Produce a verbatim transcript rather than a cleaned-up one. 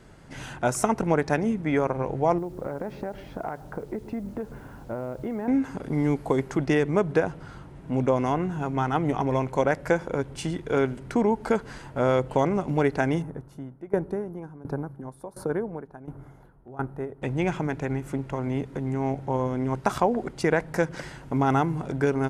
centre Mauritanie bi yor wàllu recherche ak étude humaine ñu koy tuddee Mabda mu doonoon maanaam ñu amaloon ko rek ci turuk kon Mauritanie ci diggante ñi nga xamante ne ñoo sos réew Mauritanie wante ñi nga xamante ni fu ñu toll nii ñoo ñoo taxaw ci rek maanaam gën a